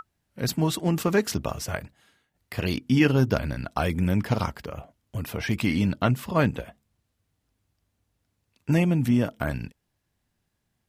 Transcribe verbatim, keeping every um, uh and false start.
Es muss unverwechselbar sein. Kreiere deinen eigenen Charakter und verschicke ihn an Freunde. Nehmen wir ein